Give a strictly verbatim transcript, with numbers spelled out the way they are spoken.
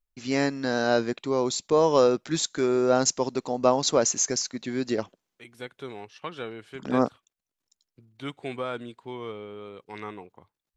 viennent euh, avec toi au sport euh, plus qu'un sport de combat en soi, c'est ce que ce que tu veux dire. Exactement. Je crois que j'avais fait Ouais. peut-être deux combats amicaux euh, en un an, quoi.